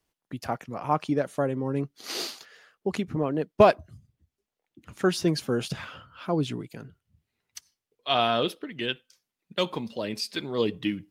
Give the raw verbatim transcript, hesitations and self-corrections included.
be talking about hockey that Friday morning. We'll keep promoting it. But first things first, how was your weekend? Uh, it was pretty good. No complaints. Didn't really do